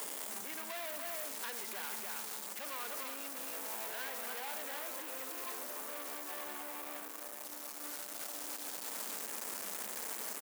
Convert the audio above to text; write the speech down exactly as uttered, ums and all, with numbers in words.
In a way, I'm the guy. Come on, team. I got an idea.